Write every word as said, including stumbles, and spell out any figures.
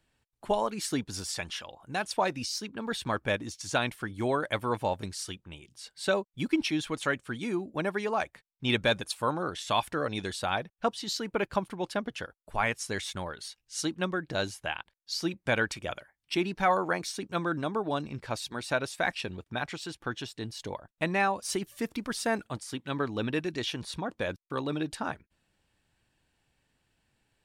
Quality sleep is essential, and that's why the Sleep Number Smart Bed is designed for your ever-evolving sleep needs. So you can choose what's right for you whenever you like. Need a bed that's firmer or softer on either side? Helps you sleep at a comfortable temperature. Quiets their snores. Sleep Number does that. Sleep better together. J D Power ranks Sleep Number number one in customer satisfaction with mattresses purchased in-store. And now, save fifty percent on Sleep Number limited edition smart beds for a limited time.